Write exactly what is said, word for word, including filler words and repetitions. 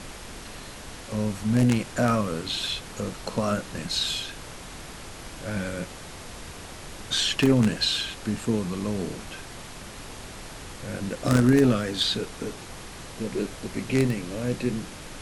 of many hours of quietness, uh, stillness before the Lord. And I realize that, that, that at the beginning I didn't